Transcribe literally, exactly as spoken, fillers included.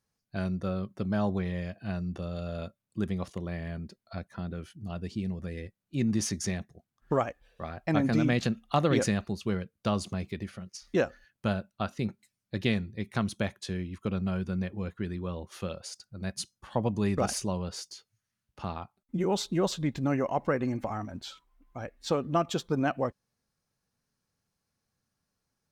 and the the malware and the living off the land are kind of neither here nor there in this example. Right. Right. And I indeed, can imagine other yeah. examples where it does make a difference. Yeah. But I think, again, it comes back to you've got to know the network really well first. And that's probably the right. slowest part. You also, you also need to know your operating environment, right? So not just the network.